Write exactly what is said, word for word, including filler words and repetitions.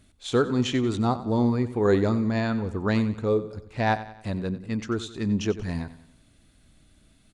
Certainly she was not lonely for a young man with a raincoat, a cat, and an interest in Japan.